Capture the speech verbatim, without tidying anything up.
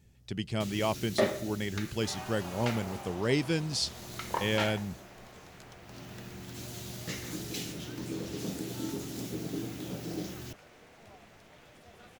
to become the offensive coordinator who replaces Greg Roman with the Ravens. And